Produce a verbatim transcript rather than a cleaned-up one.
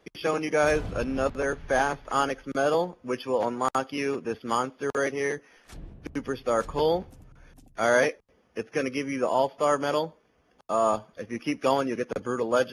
showing you guys another fast onyx metal, which will unlock you this monster right here, Superstar Coal. Alright, it's going to give you the all-star medal. Uh, if you keep going, you'll get the Brutal Legend.